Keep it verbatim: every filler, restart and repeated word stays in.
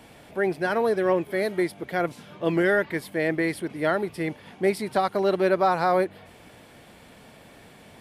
brings not only their own fan base, but kind of America's fan base with the Army team. Macy, talk a little bit about how it